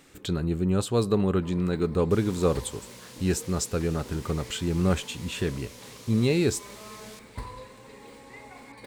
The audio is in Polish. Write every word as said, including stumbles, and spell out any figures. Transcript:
Dziewczyna nie wyniosła z domu rodzinnego dobrych wzorców. Jest nastawiona tylko na przyjemności i siebie. I nie jest